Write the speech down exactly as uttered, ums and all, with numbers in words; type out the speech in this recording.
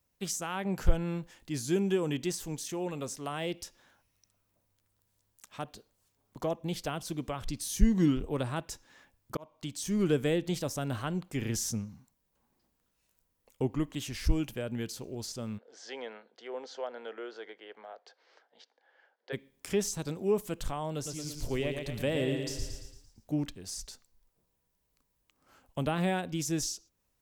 nicht sagen können, die Sünde und die Dysfunktion und das Leid hat Gott nicht dazu gebracht, die Zügel oder hat Gott die Zügel der Welt nicht aus seiner Hand gerissen. O glückliche Schuld werden wir zu Ostern singen, die uns so einen Erlöser gegeben hat. Der Christ hat ein Urvertrauen, dass dieses Projekt Welt gut ist. Und daher dieses